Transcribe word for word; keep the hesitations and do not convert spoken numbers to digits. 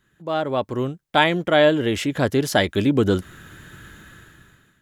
bar वापरून time trial रेशी खातीर सायकली बदल